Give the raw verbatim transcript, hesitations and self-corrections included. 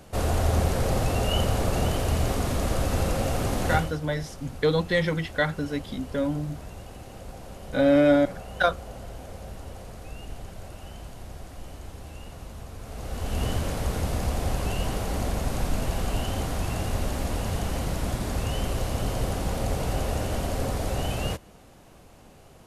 Cartas, mas eu não tenho jogo de cartas aqui, então. ah, tá.